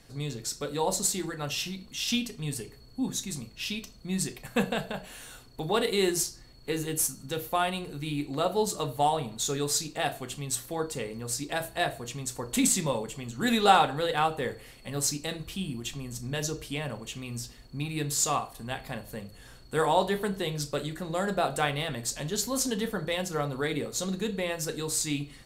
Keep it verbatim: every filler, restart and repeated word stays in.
musics, but you'll also see it written on sheet, sheet music. Ooh, excuse me, sheet music. But what it is, is it's defining the levels of volume. So you'll see F, which means forte, and you'll see F F, which means fortissimo, which means really loud and really out there. And you'll see M P, which means mezzo piano, which means medium soft, and that kind of thing. They're all different things, but you can learn about dynamics and just listen to different bands that are on the radio. Some of the good bands that you'll see